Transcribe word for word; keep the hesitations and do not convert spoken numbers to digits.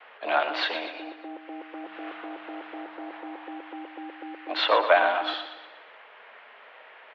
and unseen, and so vast